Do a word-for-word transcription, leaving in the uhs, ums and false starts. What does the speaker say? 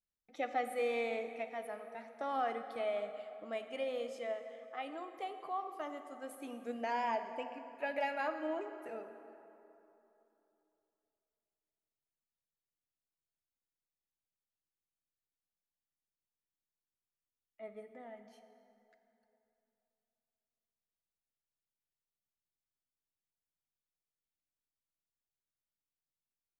Quer fazer, quer casar no cartório, quer uma igreja. Aí não tem como fazer tudo assim do nada, tem que programar muito. É verdade.